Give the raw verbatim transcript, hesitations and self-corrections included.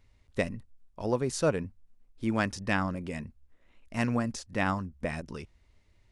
Then, all of a sudden, he went down again, and went down badly.